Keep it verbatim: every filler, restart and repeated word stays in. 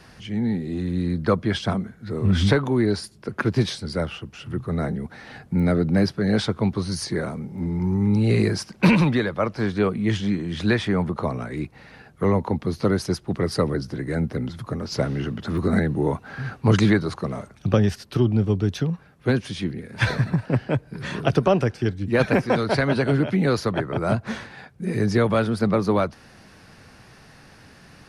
I dopieszczamy. To mhm. Szczegół jest krytyczny zawsze przy wykonaniu. Nawet najwspanialsza kompozycja nie jest wiele warta, jeśli źle się ją wykona. I rolą kompozytora jest współpracować z dyrygentem, z wykonawcami, żeby to wykonanie było możliwie doskonałe. A pan jest trudny w obyciu? Wręcz przeciwnie. A to pan tak twierdzi. Ja tak no, trzeba mieć jakąś opinię o sobie, prawda? Więc ja uważam, że jestem bardzo łatwy.